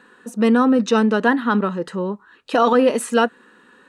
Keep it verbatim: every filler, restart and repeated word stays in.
به نام جان دادن همراه تو که آقای اسلات